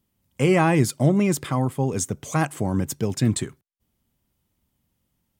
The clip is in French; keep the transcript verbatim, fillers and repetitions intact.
A I is only as powerful as the platform it's built into.